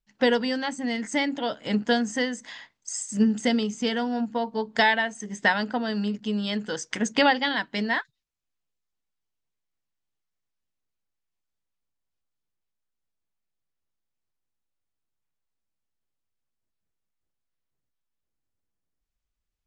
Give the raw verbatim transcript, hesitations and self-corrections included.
pero vi unas en el centro, entonces s- se me hicieron un poco caras, estaban como en mil quinientos. ¿Crees que valgan la pena?